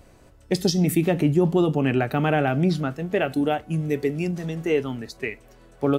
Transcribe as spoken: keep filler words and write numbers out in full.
Esto significa que yo puedo poner la cámara a la misma temperatura independientemente de dónde esté. Por lo